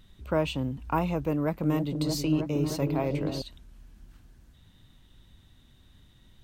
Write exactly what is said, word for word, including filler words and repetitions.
Depression. I have been recommended to see a psychiatrist.